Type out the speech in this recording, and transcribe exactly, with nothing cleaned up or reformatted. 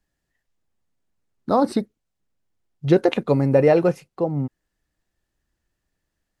No, sí, yo te recomendaría algo así como